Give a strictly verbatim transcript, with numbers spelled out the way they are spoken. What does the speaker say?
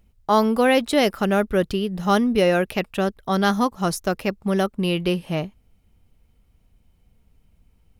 অংগৰাজ্য এখনৰ প্ৰতি ধন ব্যয়ৰ ক্ষেত্ৰত অনাহক হস্তক্ষেপমূলক নিৰ্দেশহে